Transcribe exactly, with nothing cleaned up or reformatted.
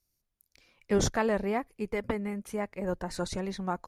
Euskal Herriak independentziak edota sozialismoak